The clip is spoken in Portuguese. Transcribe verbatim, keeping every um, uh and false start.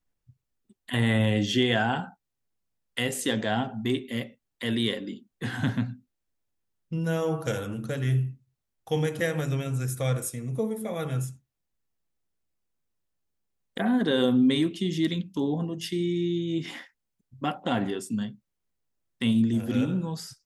É G A S H B E L L. Não, cara, nunca li. Como é que é mais ou menos a história, assim? Nunca ouvi falar mesmo. Cara, meio que gira em torno de batalhas, né? Tem Aham. livrinhos.